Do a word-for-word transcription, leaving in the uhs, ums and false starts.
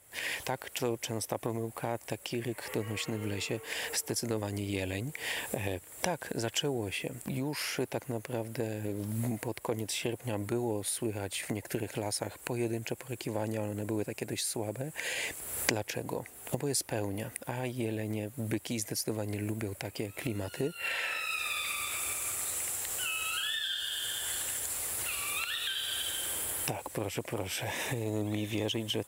Tak, to częsta pomyłka, taki ryk donośny w lesie, zdecydowanie jeleń. E, tak, zaczęło się. Już tak naprawdę pod koniec sierpnia było słychać w niektórych lasach pojedyncze porykiwania, ale one były takie dość słabe. Dlaczego? No bo jest pełnia, a jelenie, byki zdecydowanie lubią takie klimaty. Tak, proszę, proszę mi wierzyć, że